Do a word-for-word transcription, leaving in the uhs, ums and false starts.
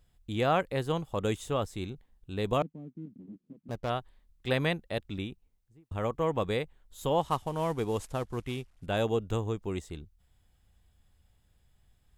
ইয়াৰ এজন সদস্য আছিল লেবাৰ পাৰ্টিৰ ভৱিষ্যৎ নেতা ক্লেমেণ্ট এটলি, যি ভাৰতৰ বাবে স্ব-শাসনৰ ব্যৱস্থাৰ প্ৰতি দায়বদ্ধ হৈ পৰিছিল।